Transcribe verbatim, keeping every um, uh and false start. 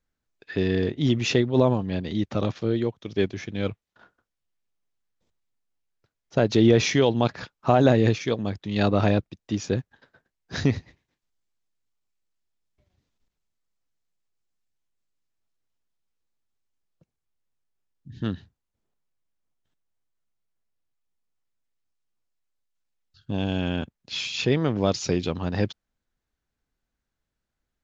Ee, iyi bir şey bulamam yani. İyi tarafı yoktur diye düşünüyorum. Sadece yaşıyor olmak, hala yaşıyor olmak dünyada hayat bittiyse. Hı. Ee, şey mi varsayacağım hani hep